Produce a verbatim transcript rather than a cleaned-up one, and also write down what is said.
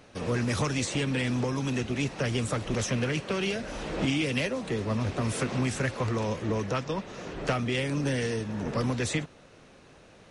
Con el mejor diciembre en volumen de turistas y en facturación de la historia, y enero, que bueno, están muy frescos los, los datos, también eh, podemos decir